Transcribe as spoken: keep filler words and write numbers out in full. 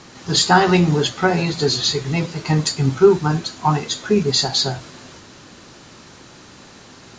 The styling was praised as a significant improvement on its predecessor.